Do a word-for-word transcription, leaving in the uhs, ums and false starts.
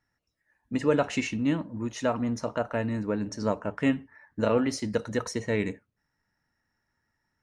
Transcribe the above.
Mi twala aqcic-nni bu yettlaɣmin tirqaqanin d wallen tizerqaqin, dɣa ul-is yeddeqdiq si tayri.